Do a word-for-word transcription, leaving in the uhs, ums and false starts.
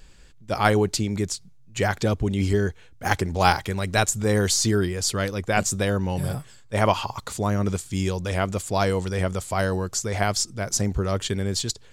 the Iowa team gets jacked up when you hear Back in Black, and like that's their serious, right? Like that's their moment. Yeah. They have a hawk fly onto the field. They have the flyover. They have the fireworks. They have that same production, and it's just